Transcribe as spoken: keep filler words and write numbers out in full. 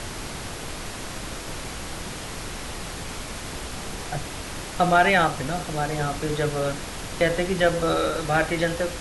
हमारे यहाँ पे ना हमारे यहाँ पे जब कहते हैं कि जब भारतीय जनता